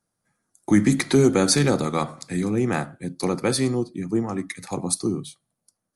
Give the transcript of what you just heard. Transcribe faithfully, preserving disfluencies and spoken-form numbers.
Kui pikk tööpäev seljataga, ei ole ime, et oled väsinud ja võimalik, et halvas tujus.